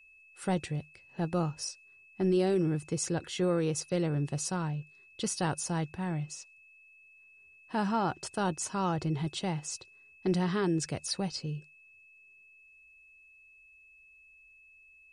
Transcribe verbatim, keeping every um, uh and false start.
Frederick, her boss, and the owner of this luxurious villa in Versailles, just outside Paris. Her heart thuds hard in her chest, and her hands get sweaty.